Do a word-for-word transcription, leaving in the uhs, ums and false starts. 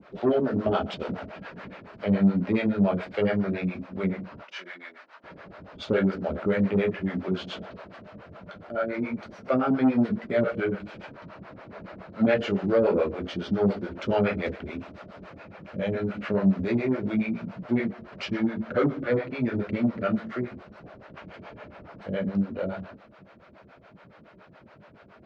born in London, and then my family went to stay with my granddad, who was a farming out of Mataroa, which is north of Taungahape. And from there we went to Kaupaki in the King Country. And uh,